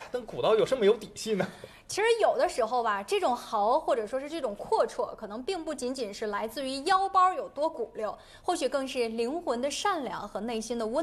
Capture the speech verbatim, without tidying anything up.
但古道有这么有底气呢？其实有的时候吧，这种豪或者说是这种阔绰，可能并不仅仅是来自于腰包有多鼓溜，或许更是灵魂的善良和内心的温